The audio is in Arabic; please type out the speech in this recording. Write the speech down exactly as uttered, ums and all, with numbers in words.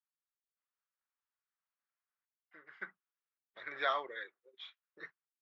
يعني دي عورة يعني ماشي.